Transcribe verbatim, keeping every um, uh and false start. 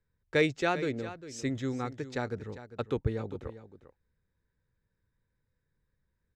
ꯀꯩ ꯆꯥꯗꯣꯏꯅꯣ ꯁꯤꯡꯖꯨ ꯉꯥꯛꯇ ꯆꯥꯒꯗ꯭ꯔꯣ ꯑꯇꯣꯞꯄ ꯌꯥꯎꯒꯗ꯭ꯔꯣ